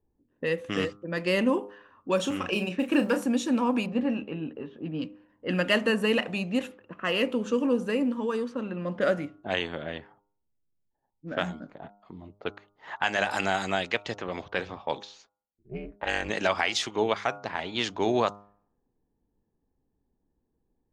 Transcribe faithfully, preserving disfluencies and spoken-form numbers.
في في إمم. في مجاله وأشوف إمم. يعني فكرة بس مش إن هو بيدير ال ال يعني المجال ده إزاي، لأ بيدير ف حياته وشغله إزاي إن هو يوصل للمنطقة دي. أيوه، أيوه. فاهمِك آه، منطقي. أنا لأ، أنا أنا إجابتي هتبقى مختلفة خالص. إيه؟ آآ ن لو هاعيش جوّه حد، هاعيش جوّه